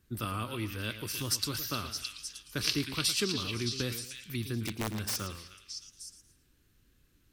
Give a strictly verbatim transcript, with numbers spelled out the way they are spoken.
Dda oedd e wythnos diwethaf, felly cwestiwn mawr yw beth fydd yn digwydd nesaf.